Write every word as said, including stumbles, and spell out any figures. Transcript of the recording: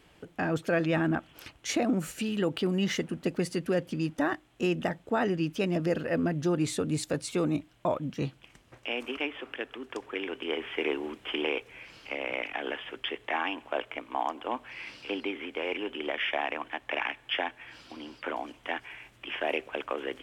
australiana. C'è un filo che unisce tutte queste tue attività e da quale ritieni aver maggiori soddisfazioni oggi? Eh, direi soprattutto quello di essere utile eh, alla società in qualche modo e il desiderio di lasciare una traccia, un'impronta, di fare qualcosa di